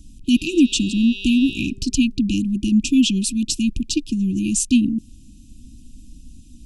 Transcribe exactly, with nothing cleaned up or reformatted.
Like other children, they were apt to take to bed with them treasures which they particularly esteemed.